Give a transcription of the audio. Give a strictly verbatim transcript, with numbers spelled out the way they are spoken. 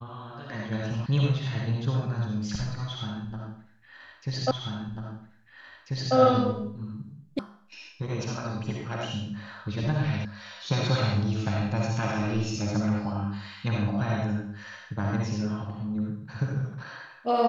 哦，那感觉还挺好。你有没有去海边坐过那种香蕉船呢？就是船呢，就是那种呃，嗯，有点像那种皮划艇。我觉得那个还虽然说很一般，但是大家一起在上面滑也蛮快的，对吧？跟几个好朋友。